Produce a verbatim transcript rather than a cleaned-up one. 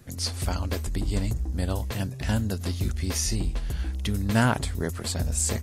It's found at the beginning, middle, and end of the U P C do not represent a sick